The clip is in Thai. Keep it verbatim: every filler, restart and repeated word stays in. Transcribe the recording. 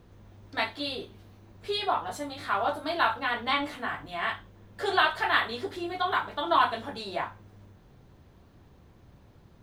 แม็กกี้พี่บอกแล้วใช่ไหมคะว่าจะไม่รับงานแน่นขนาดเนี้ยคือรับขนาดนี้คือพี่ไม่ต้องหลับไม่ต้องนอนกันพอดีอะ